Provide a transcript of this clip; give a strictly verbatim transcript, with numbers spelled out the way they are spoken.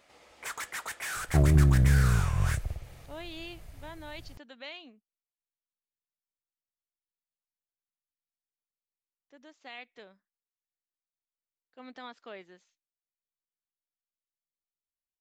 Oi, boa noite, tudo bem? Tudo certo. Como estão as coisas?